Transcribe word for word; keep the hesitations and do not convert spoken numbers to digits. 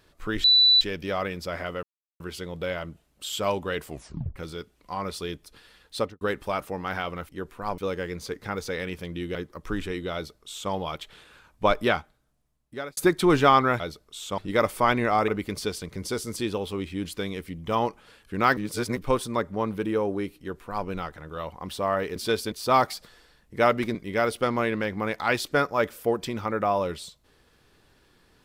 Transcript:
appreciate the audience I have every, every single day. I'm so grateful for, because it honestly, it's such a great platform I have, and if you're probably feel like I can say, kind of say anything to you guys. I appreciate you guys so much. But yeah, you got to stick to a genre. Guys, so you got to find your audience, to be consistent. Consistency is also a huge thing. If you don't, if you're not consistently posting like one video a week, you're probably not going to grow. I'm sorry, consistent sucks. You got to be, you got to spend money to make money. I spent like fourteen hundred dollars